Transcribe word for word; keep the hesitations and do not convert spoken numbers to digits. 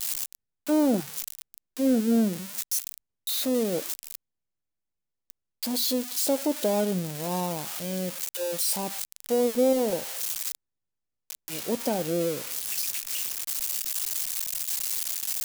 うん、うんうん。そう。私行ったことあるのは、えっと、札幌、え小樽、